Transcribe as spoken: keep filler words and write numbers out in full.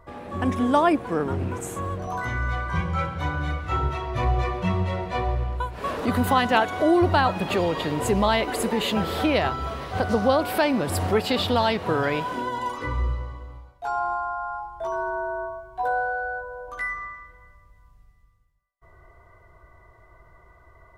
and libraries. You can find out all about the Georgians in my exhibition here at the world-famous British Library.